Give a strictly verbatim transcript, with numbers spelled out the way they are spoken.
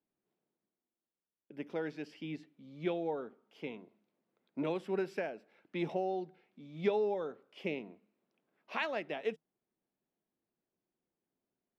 It declares this, he's your king. Notice what it says. Behold, your king. Highlight that. It's